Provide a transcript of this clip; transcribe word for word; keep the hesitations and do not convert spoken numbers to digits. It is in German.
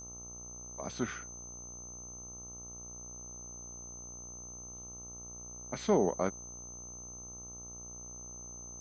Warst du, sch- ach so,